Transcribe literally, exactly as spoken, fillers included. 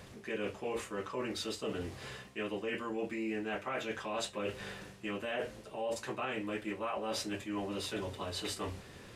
get a quote for a coating system, and you know the labor will be in that project cost, but you know that all combined might be a lot less than if you went with a single ply system.